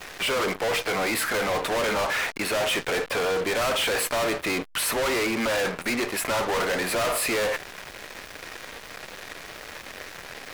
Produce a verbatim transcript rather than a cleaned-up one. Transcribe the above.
želim pošteno, iskreno, otvoreno izaći pred birače, staviti svoje ime, vidjeti snagu organizacije